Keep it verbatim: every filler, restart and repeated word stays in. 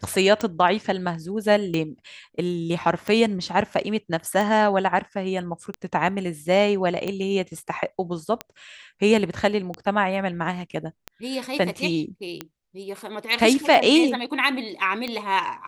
الشخصيات الضعيفة المهزوزة اللي اللي حرفيا مش عارفة قيمة نفسها، ولا عارفة هي المفروض تتعامل ازاي، ولا ايه اللي هي تستحقه بالظبط. هي اللي بتخلي المجتمع يعمل معاها كده. هي خايفة فانتي تحكي، هي خ... ما تعرفيش خايفة خايفة من ايه؟ ايه؟ لما يكون عامل عامل لها